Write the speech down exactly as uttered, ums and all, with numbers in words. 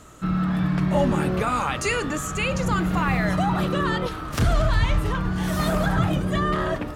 Oh my god! Dude, the stage is on fire! Oh my god! Eliza! Eliza!